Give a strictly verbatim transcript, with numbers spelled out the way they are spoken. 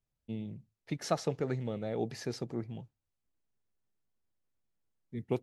E fixação pela irmã, né? Obsessão pela irmã. E